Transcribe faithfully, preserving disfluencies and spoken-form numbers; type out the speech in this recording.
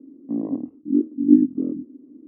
uh, leave them